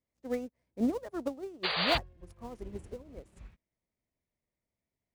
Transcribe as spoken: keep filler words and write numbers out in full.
history, and you'll never believe what was causing his illness.